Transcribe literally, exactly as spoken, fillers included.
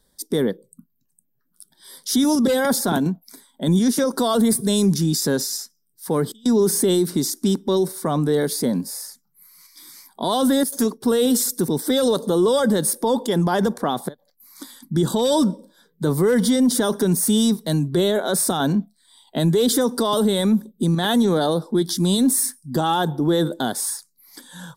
Spirit. She will bear a son, and you shall call his name Jesus, for he will save his people from their sins. All this took place to fulfill what the Lord had spoken by the prophet. Behold, the virgin shall conceive and bear a son, and they shall call him Emmanuel, which means God with us.